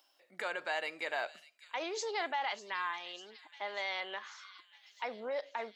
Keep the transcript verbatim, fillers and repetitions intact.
go to bed and get up? I usually go to bed at nine, and then I re- I